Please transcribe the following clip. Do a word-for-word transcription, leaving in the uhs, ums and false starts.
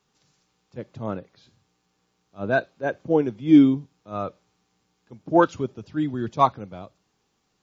tectonics. Uh, that, that point of view uh, comports with the three we were talking about.